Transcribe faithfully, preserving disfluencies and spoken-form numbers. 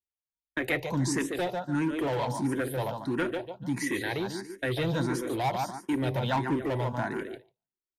Aquest concepte no inclou els llibres de lectura, diccionaris, agendes escolars i material complementari.